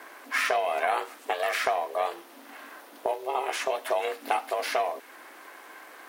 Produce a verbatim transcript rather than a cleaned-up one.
Sara eller saga. Och var så tungt att och saga.